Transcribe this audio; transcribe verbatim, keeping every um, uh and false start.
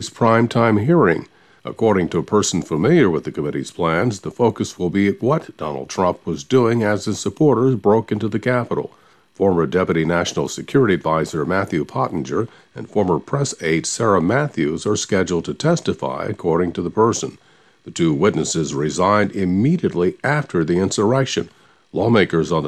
prime-time hearing. According to a person familiar with the committee's plans, the focus will be at what Donald Trump was doing as his supporters broke into the Capitol. Former Deputy National Security Advisor Matthew Pottinger and former press aide Sarah Matthews are scheduled to testify, according to the person. The two witnesses resigned immediately after the insurrection. Lawmakers on the